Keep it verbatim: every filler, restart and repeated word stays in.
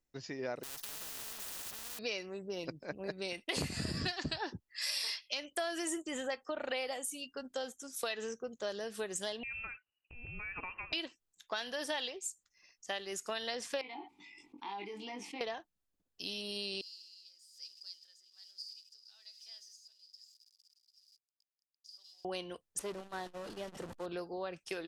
Pues sí, arriba. Bien, muy bien, muy bien. Entonces empiezas a correr así con todas tus fuerzas, con todas las fuerzas del mundo. Cuando sales, sales con la esfera, abres la esfera y encuentras el manuscrito. Ahora, ¿qué haces con ella? Como bueno, ser humano y antropólogo o arqueólogo.